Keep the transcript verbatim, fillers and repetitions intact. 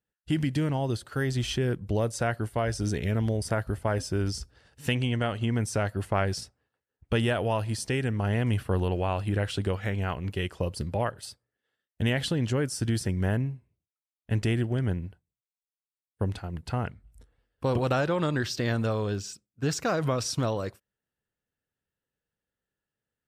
He'd be doing all this crazy shit, blood sacrifices, animal sacrifices, thinking about human sacrifice. But yet, while he stayed in Miami for a little while, he'd actually go hang out in gay clubs and bars. And he actually enjoyed seducing men and dated women from time to time. But, but what I don't understand, though, is this guy must smell like...